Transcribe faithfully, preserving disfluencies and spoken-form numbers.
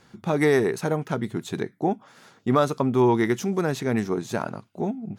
급하게 사령탑이 교체됐고 이만석 감독에게 충분한 시간이 주어지지 않았고